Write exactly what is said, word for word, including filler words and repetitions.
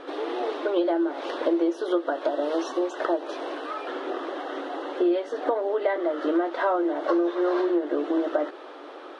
ungela mali and then sizobhadala ngesinye isikhathi. Yes, siphonga ukulanda nje emathawuni akho nokunye okunye lokunye but